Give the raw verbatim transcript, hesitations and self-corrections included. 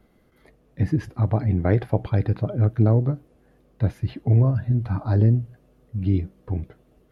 Es ist aber ein weit verbreiteter Irrglaube, dass sich Unger hinter allen G.